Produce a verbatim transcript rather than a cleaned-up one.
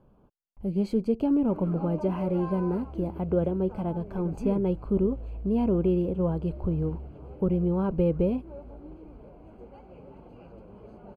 Gĩcunjĩ kĩa mĩrongo mũgwanja harĩ igana kĩa andũ arĩa maikaraga kaunti ya Nakuru nĩ a rũrĩrĩ rwa Gĩkũyũ. Ũrĩmi wa mbembe